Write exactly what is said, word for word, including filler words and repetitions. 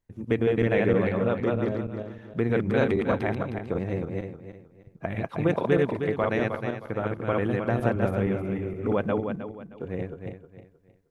bên bên bên này đường này nó là bên bên bên gần nữa là biển Quán Thắng kiểu như thế. Đấy, không biết có biết cái cái quán đấy cái quán đấy là đang dần là đùa đâu kiểu thế.